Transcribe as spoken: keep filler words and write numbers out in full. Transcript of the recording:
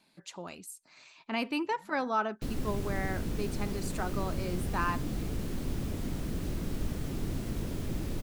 choice. And I think that for a lot of people where they tend to struggle is that